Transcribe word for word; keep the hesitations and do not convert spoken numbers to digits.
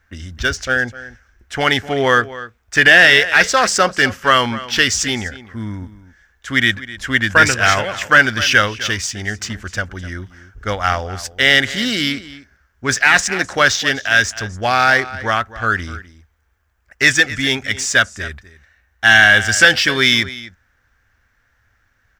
He just turned twenty-four today. I saw something from Chase Senior, who tweeted tweeted this out. Friend of the show, Chase Senior, T for Temple U, go Owls. And he was asking the question as to why Brock Purdy isn't being accepted as essentially